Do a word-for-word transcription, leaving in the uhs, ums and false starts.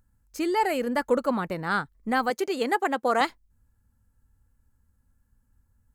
சில்லறை இருந்தா கொடுக்க மாட்டேனா? நான் வச்சுட்டு என்ன பண்ணப் போறேன்?